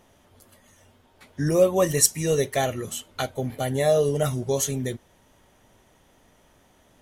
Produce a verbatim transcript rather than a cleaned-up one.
Luego el despido de Carlos, acompañado de una jugosa indemnización.